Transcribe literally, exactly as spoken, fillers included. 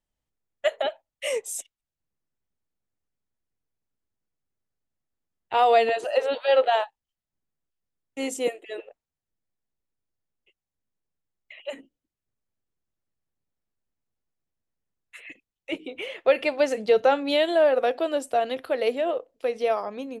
Sí. Ah, bueno, eso, eso es verdad. Sí, sí, entiendo. Sí, porque pues yo también, la verdad, cuando estaba en el colegio, pues llevaba mi